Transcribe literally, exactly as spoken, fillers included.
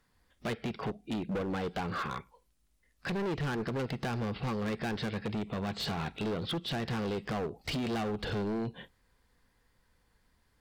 ไปติดคุกอีกบนไม้ต่างหากขณะนี้ท่านกำลังติดตามมาฟังรายการสารคดีประวัติศาสตร์เรื่องสุดสายทางเลเก่าที่เล่าถึง